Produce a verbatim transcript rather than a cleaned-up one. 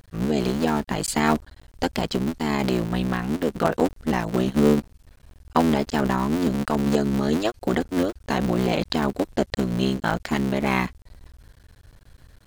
về lý do tại sao tất cả chúng ta đều may mắn được gọi Úc là quê hương. Ông đã chào đón những công dân mới nhất của đất nước tại buổi lễ trao quốc tịch thường niên ở Canberra.